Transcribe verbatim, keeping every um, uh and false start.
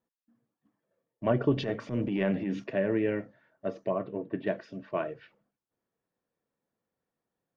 Michael Jackson began his career as part of the Jackson Five.